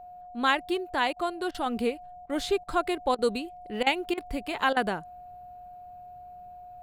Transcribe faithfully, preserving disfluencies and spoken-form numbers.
মার্কিন তায়কোয়ান্দো সংঘে প্রশিক্ষকের পদবি 'র‍্যাংকের' থেকে আলাদা।